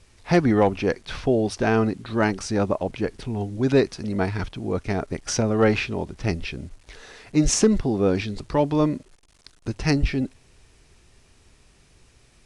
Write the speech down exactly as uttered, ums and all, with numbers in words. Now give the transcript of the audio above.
heavier object falls down, it drags the other object along with it, and you may have to work out the acceleration or the tension. In simple versions of the problem, the tension